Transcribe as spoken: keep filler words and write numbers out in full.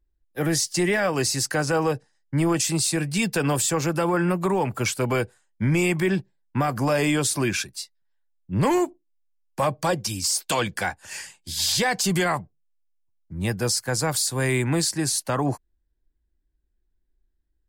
растерялась и сказала не очень сердито, но все же довольно громко, чтобы мебель могла ее слышать. «Ну, попадись только! Я тебя...» Не досказав своей мысли, старуха